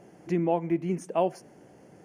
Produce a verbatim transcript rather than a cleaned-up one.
dem morgendlichen Dienst auf.